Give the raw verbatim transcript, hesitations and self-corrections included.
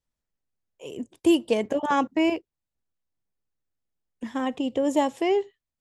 ठीक है, तो वहां पे हाँ टीटोज या फिर